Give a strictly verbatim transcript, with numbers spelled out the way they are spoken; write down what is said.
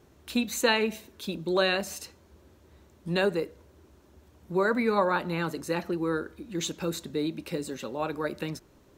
Keep safe, keep blessed. Know that wherever you are right now is exactly where you're supposed to be, because there's a lot of great things